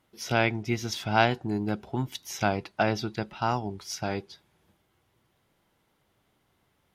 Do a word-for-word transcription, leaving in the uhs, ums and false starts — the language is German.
zeigen dieses Verhalten in der Brunftzeit, also der Paarungszeit.